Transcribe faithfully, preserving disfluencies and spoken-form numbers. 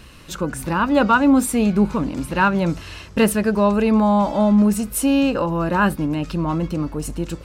zdravlja, bavimo se i duhovnim zdravljem. Pre svega govorimo o muzici, o raznim nekim momentima koji se tiču